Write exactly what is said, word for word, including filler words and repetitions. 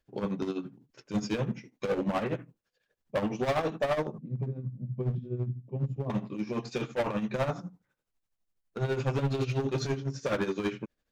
onde pertencemos, que é o Maia, vamos lá e tal, depois, consoante o jogo ser fora ou em casa, fazemos as deslocações necessárias. Hoje,